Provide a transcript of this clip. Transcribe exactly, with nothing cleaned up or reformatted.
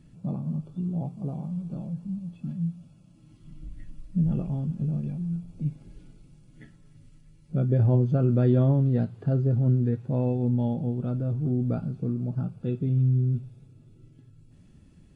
ورحمة الله على أعدائهم أجمعين من الآن إلى يوم الدين. و به هذا البیان یتضح وفاء ما اورده بعض المحققین